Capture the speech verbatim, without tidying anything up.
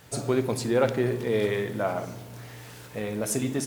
Se puede considerar que eh, la, eh, las élites